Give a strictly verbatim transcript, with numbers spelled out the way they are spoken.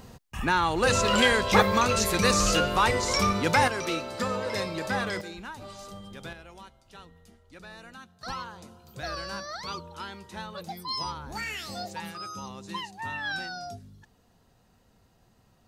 Now listen here, chipmunks, to this advice. You better be good and you better be nice. You better watch out, you better not cry, better not pout, I'm telling you why. Santa Claus is coming